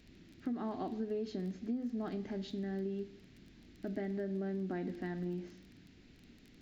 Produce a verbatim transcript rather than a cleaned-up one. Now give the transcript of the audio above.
From our observations, this is not intentionally abandonment by the families.